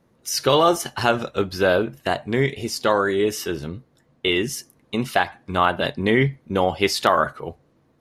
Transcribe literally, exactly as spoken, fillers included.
Scholars have observed that new historicism is, in fact, neither new nor historical.